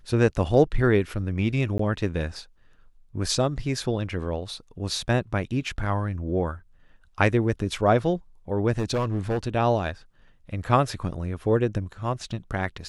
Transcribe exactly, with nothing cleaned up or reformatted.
so that the whole period from the Median War to this, with some peaceful intervals, was spent by each power in war, either with its rival or with its own revolted allies, and consequently afforded them constant practice